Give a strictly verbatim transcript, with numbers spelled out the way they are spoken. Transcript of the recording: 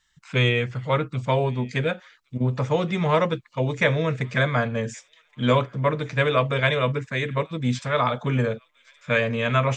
في في حوار التفاوض وكده. والتفاوض دي مهارة بتقويك عموما في الكلام مع الناس، اللي هو برضه كتاب الأب الغني والأب الفقير برضه بيشتغل على كل ده. فيعني أنا